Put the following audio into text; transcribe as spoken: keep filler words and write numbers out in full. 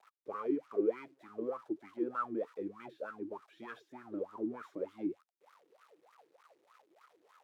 Πρωί-πρωί την ώρα που πηγαίναμε εμείς ανυποψίαστοι να βρούμε φαγί.